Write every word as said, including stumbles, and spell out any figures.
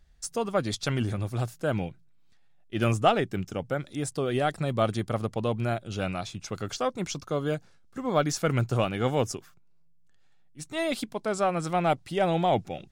sto dwadzieścia milionów lat temu. Idąc dalej tym tropem, jest to jak najbardziej prawdopodobne, że nasi człowiekokształtni przodkowie próbowali sfermentowanych owoców. Istnieje hipoteza nazywana pijaną małpą,